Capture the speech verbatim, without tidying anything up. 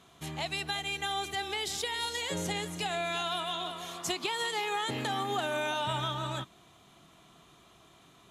Everybody knows that Michelle is his girl. Together they run the world.